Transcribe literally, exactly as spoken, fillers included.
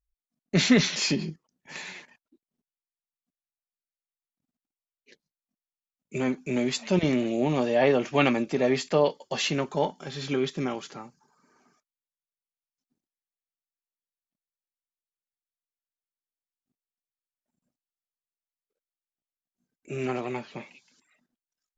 Sí. No he, no he visto ninguno de Idols. Bueno, mentira, he visto Oshinoko, ese sí lo he visto y me ha gustado. No lo conozco.